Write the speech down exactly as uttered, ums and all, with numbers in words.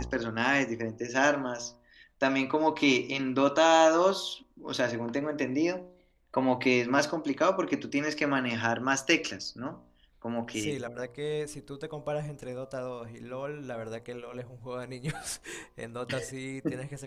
diferentes personajes, diferentes armas. También como que en Dota dos, o sea, según tengo entendido, como que es más complicado porque tú tienes que manejar más teclas, ¿no? Como Sí, que, la verdad que si tú te comparas entre Dota dos y LoL, la verdad que LoL es un juego de niños. En Dota sí tienes que